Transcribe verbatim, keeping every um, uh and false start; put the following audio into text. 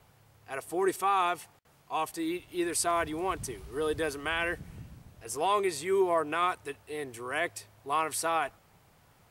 at a forty-five off to e either side you want to. It really doesn't matter. As long as you are not the, in direct line of sight